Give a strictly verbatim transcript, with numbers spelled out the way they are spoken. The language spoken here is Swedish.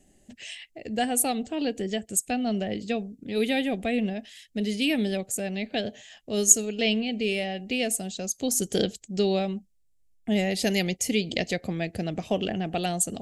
Det här samtalet är jättespännande Jobb, och jag jobbar ju nu, men det ger mig också energi, och så länge det är det som känns positivt, då eh, känner jag mig trygg att jag kommer kunna behålla den här balansen